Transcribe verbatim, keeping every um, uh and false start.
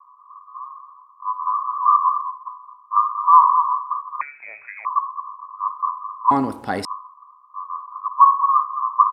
On with pace.